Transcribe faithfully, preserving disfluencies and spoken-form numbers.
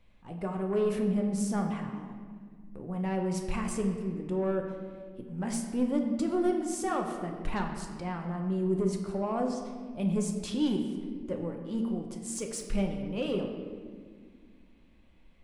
I got away from him somehow, but when I was passing through the door, it must be the Dibble himself that pounced down on me with his claws and his teeth that were equal to sixpenny nail.